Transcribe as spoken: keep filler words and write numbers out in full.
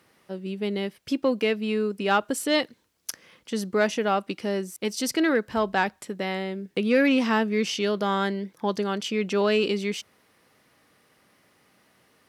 of even if people give you the opposite, just brush it off because it's just going to repel back to them. Like, you already have your shield on. Holding on to your joy is your sh-